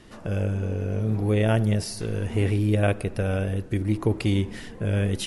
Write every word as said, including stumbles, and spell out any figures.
Uh, Gueanez, herriak eta et publikoki uh,